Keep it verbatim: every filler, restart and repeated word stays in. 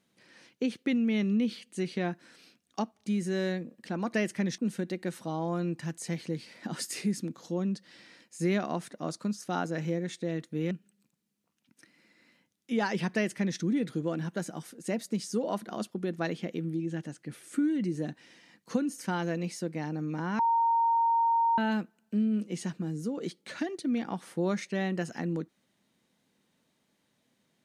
Ich bin mir nicht sicher, ob diese Klamotte, jetzt keine Stunden für dicke Frauen, tatsächlich aus diesem Grund sehr oft aus Kunstfaser hergestellt werden. Ja, ich habe da jetzt keine Studie drüber und habe das auch selbst nicht so oft ausprobiert, weil ich ja eben, wie gesagt, das Gefühl dieser Kunstfaser nicht so gerne mag. Ich sag mal so, ich könnte mir auch vorstellen, dass ein Motiv